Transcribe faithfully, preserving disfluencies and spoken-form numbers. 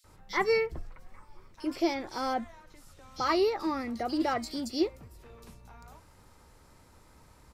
Ever, you can uh, buy it on W dot G G.